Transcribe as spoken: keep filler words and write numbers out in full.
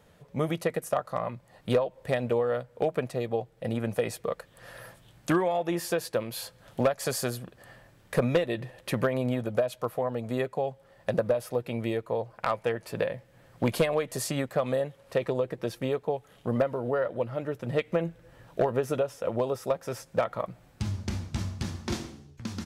movie tickets dot com, Yelp, Pandora, OpenTable, and even Facebook. Through all these systems, Lexus is committed to bringing you the best performing vehicle and the best looking vehicle out there today. We can't wait to see you come in, take a look at this vehicle. Remember, we're at one hundredth and Hickman, or visit us at willis lexus dot com.